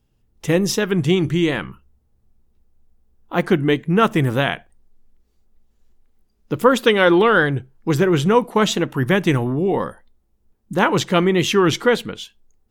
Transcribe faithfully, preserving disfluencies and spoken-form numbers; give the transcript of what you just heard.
ten seventeen p.m. I could make nothing of that. The first thing I learned was that it was no question of preventing a war. That was coming as sure as Christmas.